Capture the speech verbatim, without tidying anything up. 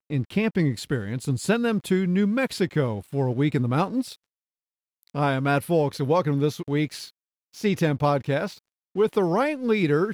and camping experience and send them to New Mexico for a week in the mountains? Hi, I'm Matt Folks, and welcome to this week's C ten podcast with the right leader